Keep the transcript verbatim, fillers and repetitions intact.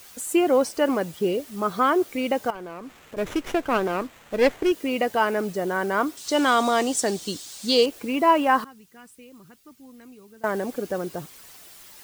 अस्य रोस्टर् मध्ये महान् क्रीडकानां, प्रशिक्षकाणां, रेफ्री क्रीडकानां जनानां च नामानि सन्ति, ये क्रीडायाः विकासे महत्त्वपूर्णं योगदानं कृतवन्तः।